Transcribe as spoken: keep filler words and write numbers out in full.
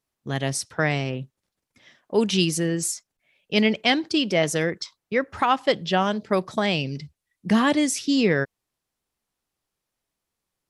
Let us pray. O Jesus, in an empty desert, your prophet John proclaimed, God is here.